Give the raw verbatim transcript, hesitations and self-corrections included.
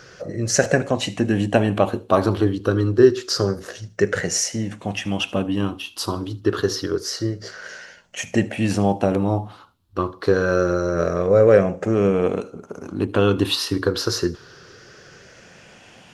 Une certaine quantité de vitamines, par, par exemple les vitamines D, tu te sens vite dépressive quand tu manges pas bien, tu te sens vite dépressive aussi, tu t'épuises mentalement. Donc euh, ouais ouais, on peut euh, les périodes difficiles comme ça, c'est